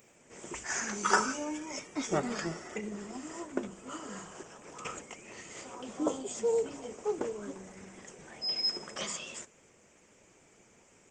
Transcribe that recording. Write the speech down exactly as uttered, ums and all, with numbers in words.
Kasi